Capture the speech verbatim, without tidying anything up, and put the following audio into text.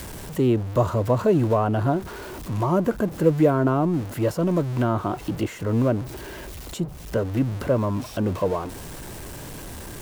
ते बहवः युवानः मादकद्रव्याणां व्यसनमग्नाः इति शृण्वन् चित्तविभ्रमम् अनुभवामि।